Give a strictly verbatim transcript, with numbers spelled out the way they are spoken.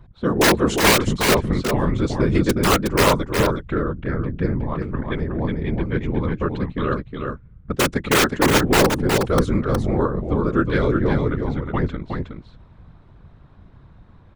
Sir Walter Scott's self-informs us that he did not draw the character of Dandy Dinmont from any one individual in particular, but that the character was well within a dozen or more of the Riverdale yeomen of his acquaintance.